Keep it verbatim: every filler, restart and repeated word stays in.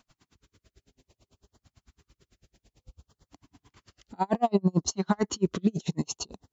Оральный психотип личности.